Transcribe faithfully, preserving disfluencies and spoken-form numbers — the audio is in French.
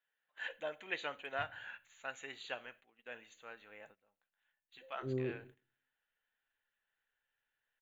Dans tous les championnats, ça ne s'est jamais produit dans l'histoire du Real. Donc, je pense que